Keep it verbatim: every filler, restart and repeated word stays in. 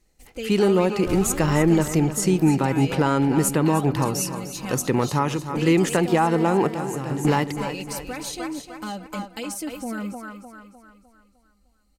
Viele Leute insgeheim nach dem Ziegenweidenplan Mister Morgenthaus. Das Demontageproblem stand jahrelang und Leid.